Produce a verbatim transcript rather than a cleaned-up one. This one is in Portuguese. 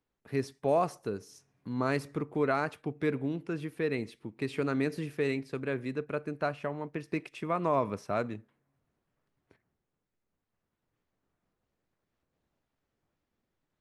respostas, mas procurar, tipo, perguntas diferentes, tipo, questionamentos diferentes sobre a vida pra tentar achar uma perspectiva nova, sabe?